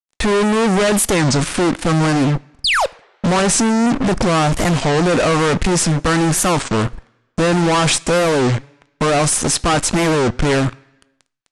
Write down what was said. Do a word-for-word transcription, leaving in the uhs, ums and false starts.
To remove red stains of fruit from linen, moisten the cloth and hold it over a piece of burning sulfur, then wash thoroughly, or else the spots may reappear.